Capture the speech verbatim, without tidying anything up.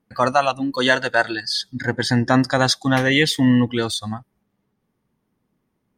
Recorda la d'un collar de perles, representant cadascuna d'elles un nucleosoma.